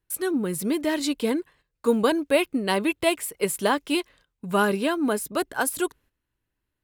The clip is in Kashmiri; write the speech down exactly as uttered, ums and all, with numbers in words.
مےٚ ٲس نہٕ مٔنزِمہِ درجہِ كین كُمبن پیٹھ نوِ ٹیكس اصلاح کہ واریاہ مثبت اثرک توقع۔